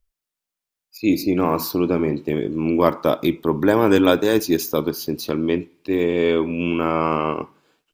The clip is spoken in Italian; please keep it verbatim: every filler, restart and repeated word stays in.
Sì, sì, no, assolutamente. Mm, Guarda, il problema della tesi è stato essenzialmente una,